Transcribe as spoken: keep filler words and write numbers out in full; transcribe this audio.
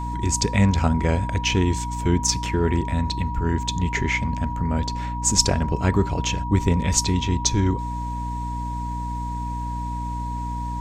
is to end hunger, achieve food security and improved nutrition, and promote sustainable agriculture. Within S D G two,